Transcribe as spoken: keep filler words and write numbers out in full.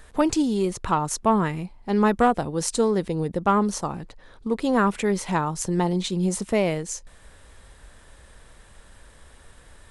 Twenty years passed by, and my brother was still living with the Barmside, looking after his house and managing his affairs.